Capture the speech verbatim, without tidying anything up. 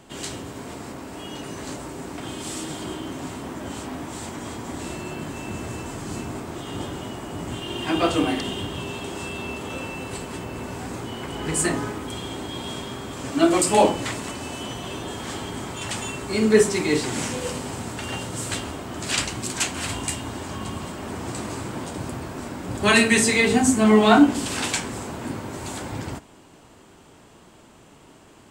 হ্যাপাটোমাইট দেখছেন। Number four investigation. What investigations? Number one,